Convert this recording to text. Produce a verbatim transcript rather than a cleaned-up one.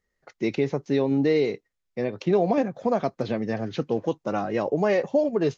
くて警察呼んで、いや、なんか昨日お前ら来なかったじゃんみたいな感じでちょっと怒ったら、いや、お前ホームレス